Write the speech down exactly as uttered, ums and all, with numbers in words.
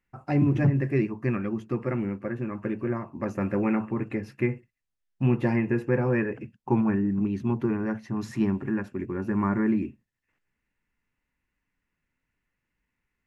Hay mucha gente que dijo que no le gustó, pero a mí me pareció una película bastante buena porque es que mucha gente espera ver eh, como el mismo tono de acción siempre en las películas de Marvel y